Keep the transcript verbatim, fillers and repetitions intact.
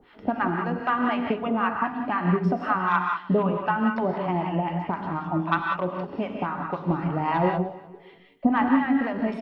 สนามเลือกตั้งในทุกเวลาถ้ามีการยุบสภาโดยตั้งตัวแทนและสาขาของพรรคครบทุกเขตตามกฎหมายแล้วขณะที่นายเฉลิมชัย